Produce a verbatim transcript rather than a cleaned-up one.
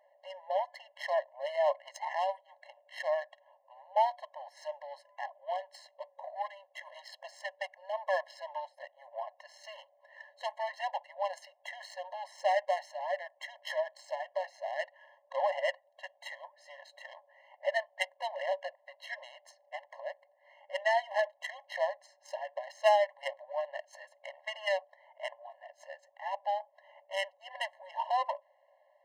A multi-chart layout is how you can chart multiple symbols at once according to a specific number of symbols that you want to see. So for example, if you want to see two symbols side by side or two charts side by side, go ahead to two, C S two, and then pick the layout that fits your needs and click. And now you have two charts side by side. We have one that says NVIDIA and one that says Apple. And even if we hover